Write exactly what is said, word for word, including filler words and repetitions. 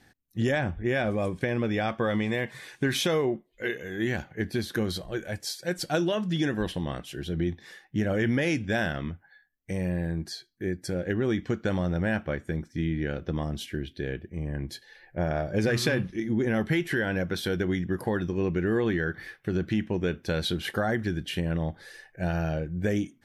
Yeah, yeah, uh, Phantom of the Opera. I mean, they're they're so uh, yeah. It just goes. It's it's. I love the Universal monsters. I mean, you know, it made them, and it uh, it really put them on the map. I think the uh, the monsters did. And uh, as I said in our Patreon episode that we recorded a little bit earlier, for the people that uh, subscribe to the channel, uh, they.